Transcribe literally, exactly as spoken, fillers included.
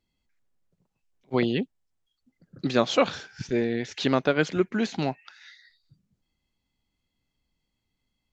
Oui, bien sûr, c'est ce qui m'intéresse le plus, moi.